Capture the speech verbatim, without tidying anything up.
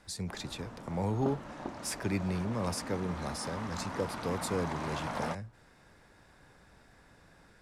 Musím křičet a mohu s klidným a laskavým hlasem říkat to, co je důležité.